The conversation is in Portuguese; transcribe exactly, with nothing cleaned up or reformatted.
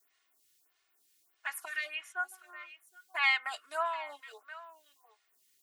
Mas fora isso, não... é, meu, meu, meu,